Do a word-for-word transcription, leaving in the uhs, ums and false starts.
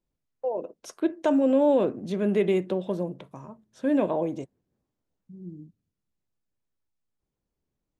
もう作ったものを自分で冷凍保存とか、そういうのが多いです。うん。